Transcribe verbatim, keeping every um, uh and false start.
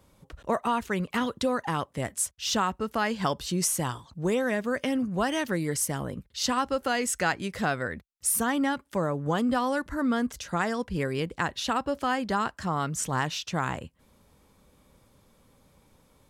or offering outdoor outfits, Shopify helps you sell. Wherever and whatever you're selling, Shopify's got you covered. Sign up for a one dollar per month trial period at shopify.com slash try.